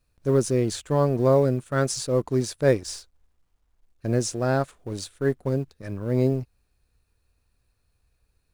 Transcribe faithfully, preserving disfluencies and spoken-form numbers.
There was a strong glow in Francis Oakley's face, and his laugh was frequent and ringing.